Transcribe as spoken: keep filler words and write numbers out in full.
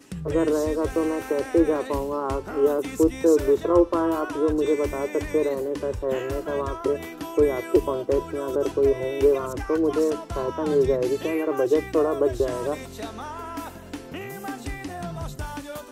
अगर रहेगा तो मैं कैसे जा पाऊँगा आप, या कुछ दूसरा उपाय आप जो मुझे बता सकते रहने का, ठहरने का, वहाँ पे कोई आपके कॉन्टैक्ट में अगर कोई होंगे वहाँ तो मुझे सहायता मिल जाएगी, क्या मेरा बजट थोड़ा बच जाएगा।